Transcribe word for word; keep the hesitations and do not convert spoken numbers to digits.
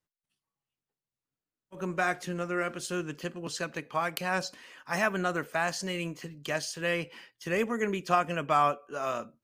Welcome back to another episode of the Typical Skeptic Podcast. I have another fascinating t- guest today. Today we're going to be talking about uh,